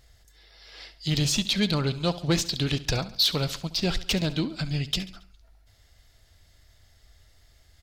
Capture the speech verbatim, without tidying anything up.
Il est situé dans le nord-ouest de l'État, sur la frontière canado-américaine.